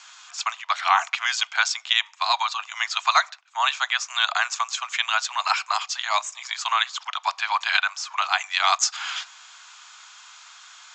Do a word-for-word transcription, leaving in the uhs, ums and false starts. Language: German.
zwar nicht überragend gewesen im Passing Game, war aber jetzt auch nicht unbedingt so verlangt. Wir wollen nicht vergessen, einundzwanzig von vierunddreißig, hundertachtundachtzig Yards, nicht, nicht sonderlich gut, aber Davante Adams, hunderteins Yards.